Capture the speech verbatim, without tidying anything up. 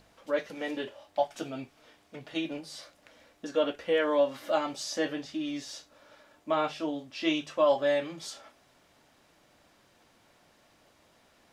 recommended optimum impedance. He's got a pair of um, seventies Marshall G twelve M's.